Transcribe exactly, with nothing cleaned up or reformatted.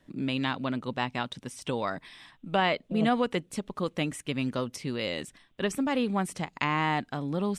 may not want to go back out to the store. But we know what the typical Thanksgiving go-to is. But if somebody wants to add a little